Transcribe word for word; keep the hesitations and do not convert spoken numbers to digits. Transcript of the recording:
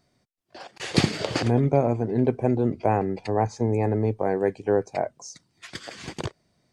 Member of an independent band harassing the enemy by irregular attacks.